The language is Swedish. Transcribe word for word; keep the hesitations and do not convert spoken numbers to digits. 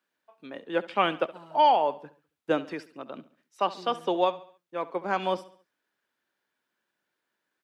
mig. Jag klarar inte uh. av den tystnaden. Sasha mm. sov. Jakob hemma hos